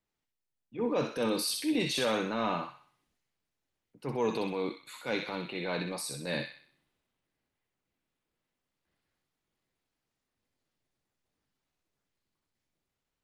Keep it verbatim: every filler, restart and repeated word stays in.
ヨガってあの、スピリチュアルなところとも深い関係がありますよね。